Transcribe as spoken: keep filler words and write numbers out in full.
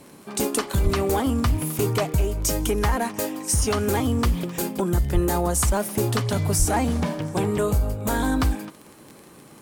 Tito kanye wine, figure eight kinara, sio nine. Unapenda Wasafi tutakusign, wendo mama.